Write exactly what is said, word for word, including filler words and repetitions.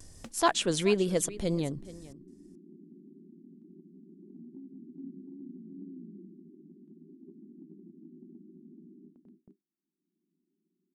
Such was really his opinion.